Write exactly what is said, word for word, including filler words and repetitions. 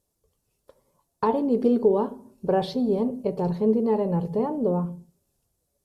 Haren ibilgua Brasilen eta Argentinaren artean doa.